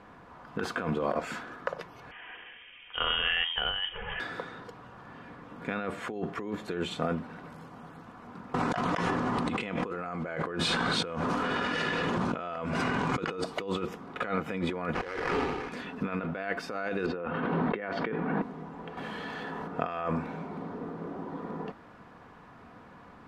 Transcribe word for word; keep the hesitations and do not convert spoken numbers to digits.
this comes off. Kind of foolproof. There's on, you can't put it on backwards. So, um, but those those are the kind of things you want to check. And on the back side is a gasket. Um,